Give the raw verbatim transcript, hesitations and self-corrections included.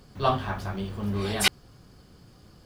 ลองถามสามีคุณดูหรือยัง